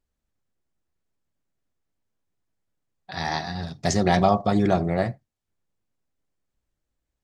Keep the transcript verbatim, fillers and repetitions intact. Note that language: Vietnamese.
À, bà xem lại bao bao nhiêu lần rồi đấy?